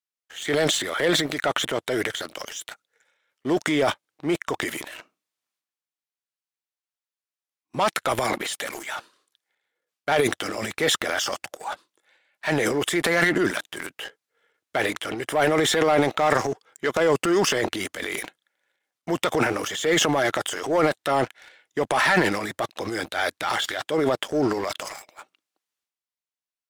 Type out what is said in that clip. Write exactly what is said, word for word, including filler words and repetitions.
Silensio Helsinki kaksituhattayhdeksäntoista. Lukija Mikko Kivinen. Matkavalmisteluja. Paddington oli keskellä sotkua. Hän ei ollut siitä järin yllättynyt. Paddington nyt vain oli sellainen karhu, joka joutui usein kiipeliin. Mutta kun hän nousi seisomaan ja katsoi huonettaan, jopa hänen oli pakko myöntää, että asiat olivat hullulla tolalla.